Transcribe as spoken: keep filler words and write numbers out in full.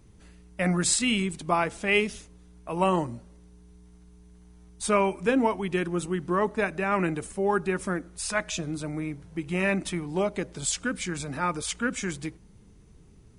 and received by faith alone. So then what we did was we broke that down into four different sections, and we began to look at the Scriptures and how the Scriptures de-